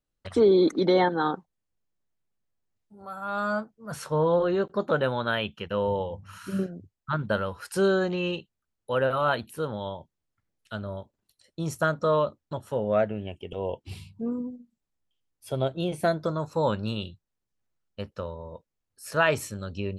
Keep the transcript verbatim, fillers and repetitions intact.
口入れやな。まあ、まあ、そういうことでもないけど、うん。なんだろう、普通に、俺はいつも、あの、インスタントのフォーはあるんやけど、うん。そのインスタントのフォーに、えっと、スライスの牛